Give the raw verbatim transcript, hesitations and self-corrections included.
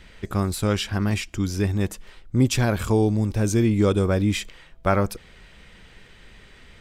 سکانساش همش تو ذهنت میچرخه و منتظر یادآوریش برات